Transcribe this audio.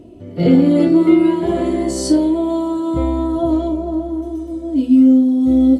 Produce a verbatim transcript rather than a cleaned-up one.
Ever I saw your